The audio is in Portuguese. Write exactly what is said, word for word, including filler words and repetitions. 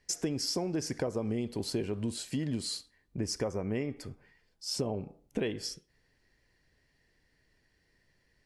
extensão desse casamento, ou seja, dos filhos desse casamento, são três.